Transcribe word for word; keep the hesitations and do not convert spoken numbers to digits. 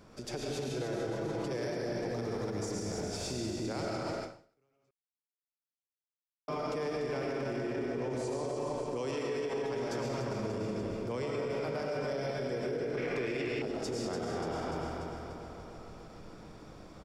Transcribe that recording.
찾으신 줄 알고 함께 복하도록 하겠습니다. 시작. 함께 일하는 일로서 너희에게도 간청하노니 너희는 하나님의 은혜를 헛되이 받지 말라.